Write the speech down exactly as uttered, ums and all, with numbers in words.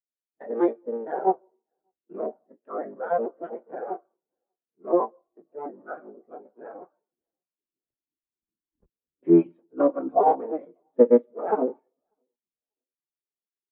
Anything now? No, it's going round like now. No, it's going round like now. Peace, love, and harmony to this world.